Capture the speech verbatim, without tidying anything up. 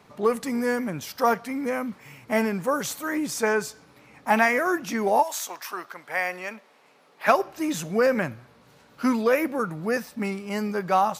uplifting them, instructing them. And in verse three says, and I urge you also, true companion, help these women who labored with me in the gospel.